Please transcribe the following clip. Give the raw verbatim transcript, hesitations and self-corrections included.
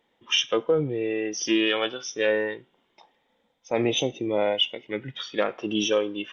je sais pas quoi, mais c'est, on va dire, c'est un, c'est un méchant qui m'a, je sais pas, qui m'a plu parce qu'il est intelligent, il est